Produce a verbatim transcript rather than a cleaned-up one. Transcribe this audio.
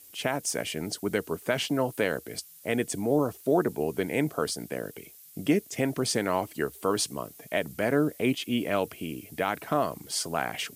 chat sessions with a professional therapist, and it's more affordable than in-person therapy. Get ten percent off your first month at betterhelp.com slash